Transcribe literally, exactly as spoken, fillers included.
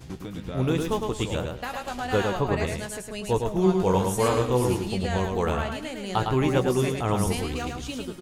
ঊনৈছশ শতিকাত দক্ষগণে কঠোৰ পৰম্পৰাগত ৰূপসমূহৰ পৰা আঁতৰি যাবলৈ আৰম্ভ কৰিছিল।